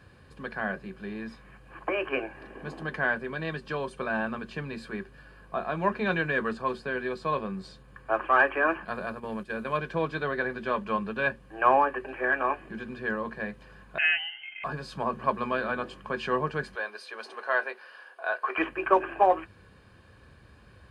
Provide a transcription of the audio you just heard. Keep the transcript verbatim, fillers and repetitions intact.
Mister McCarthy, please. Speaking. Mister McCarthy, my name is Joe Spillane. I'm a chimney sweep. I I'm working on your neighbour's house there, the O'Sullivans. That's right, yeah. At, at the moment, yeah. They might have told you they were getting the job done, did they? No, I didn't hear, no. You didn't hear, okay. Uh, I have a small problem. I, I'm not quite sure how to explain this to you, Mister McCarthy. Uh, Could you speak up small?